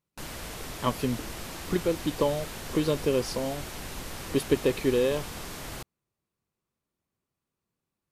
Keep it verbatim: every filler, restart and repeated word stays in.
Un film plus palpitant, plus intéressant, plus spectaculaire.